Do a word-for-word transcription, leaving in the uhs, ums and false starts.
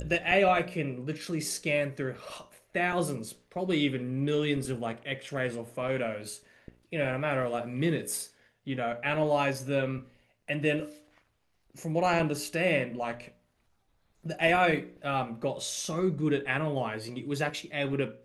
the A I can literally scan through thousands, probably even millions of like x-rays or photos, you know, in a matter of like minutes, you know, analyze them. And then from what I understand, like the A I um, got so good at analyzing, it was actually able to